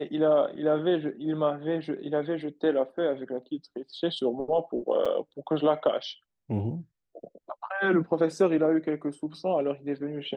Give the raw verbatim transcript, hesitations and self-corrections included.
Et il a, il avait, je- il m'avait, je- il avait jeté la feuille avec laquelle il trichait sur moi pour, euh, pour que je la cache. Mhm. Après, le professeur, il a eu quelques soupçons, alors il est venu chez